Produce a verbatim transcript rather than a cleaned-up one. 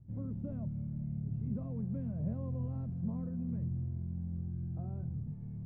herself. She's always been a hell of a lot smarter than me. Uh,